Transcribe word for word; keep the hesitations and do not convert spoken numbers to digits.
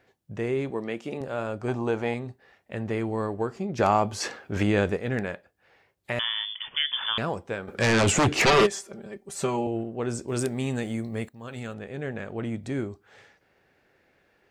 They were making a good living and they were working jobs via the internet. And I out with them, and I was really curious. I mean, like, so what does what does it mean that you make money on the internet? What do you do?